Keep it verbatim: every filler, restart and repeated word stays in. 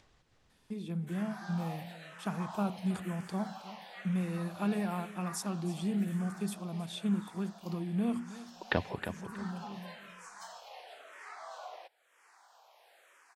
Oui, j'aime bien, mais j'arrive pas à tenir longtemps. Mais aller à, à la salle de gym et monter sur la machine et courir pendant une heure, Aucun problème. c'est vraiment.